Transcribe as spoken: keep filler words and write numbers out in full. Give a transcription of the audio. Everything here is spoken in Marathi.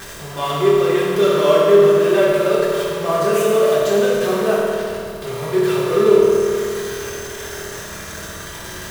मागेपर्यंत रॉडने भरलेला ट्रक माझ्यासमोर अचानक थांबला तेव्हा मी घाबरलो.